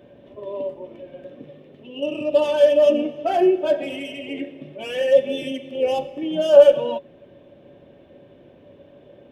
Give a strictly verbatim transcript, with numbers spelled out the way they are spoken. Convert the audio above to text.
Ormai non sente di, e di proprio